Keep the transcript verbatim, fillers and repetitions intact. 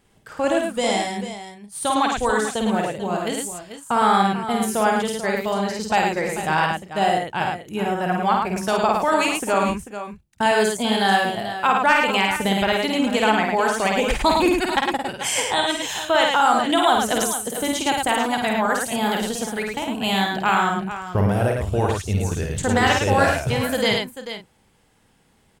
could have been so much worse than what it was. Um, and so I'm just grateful, and it's just by the grace of God that, uh, you know, that I'm walking. So about four weeks ago, I was in a, a riding accident, but I didn't even get on my horse, so I hate calling that. um, but um, no, I was, I was finishing up, saddling up my horse, and it was just a freak thing. And um, traumatic horse incident. Traumatic horse incident.